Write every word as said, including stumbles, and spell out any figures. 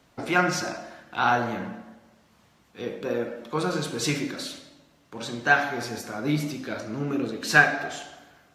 confianza a alguien. Eh, eh, cosas específicas, porcentajes, estadísticas, números exactos.